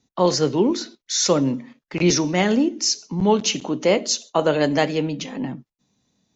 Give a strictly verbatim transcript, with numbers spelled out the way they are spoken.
Els adults són crisomèlids molt xicotets o de grandària mitjana.